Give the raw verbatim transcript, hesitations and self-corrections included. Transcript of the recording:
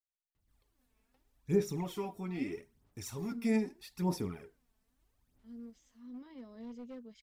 え、その証拠に、え、サムケン知ってますよね？あの寒い親父ギャグし